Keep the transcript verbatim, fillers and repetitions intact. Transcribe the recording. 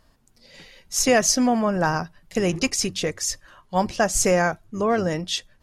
C'est à ce moment-là que les Dixie Chicks remplacèrent Laura Lynch